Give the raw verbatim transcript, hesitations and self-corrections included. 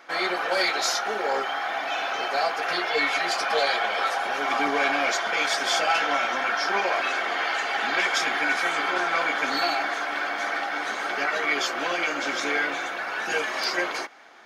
creative way to score without the people he's used to playing with. All he can do right now is pace the sideline, run a draw. Mixon, can he turn the corner? No, he cannot. Darius Williams is there. They've tripped.